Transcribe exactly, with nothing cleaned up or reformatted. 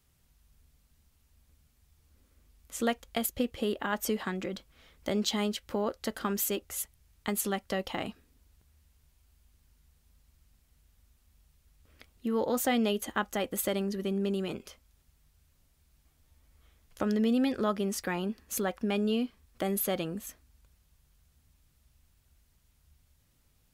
Select S P P R two hundred, then change port to COM six and select OK. You will also need to update the settings within Minimint. From the Minimint login screen, select Menu, then Settings.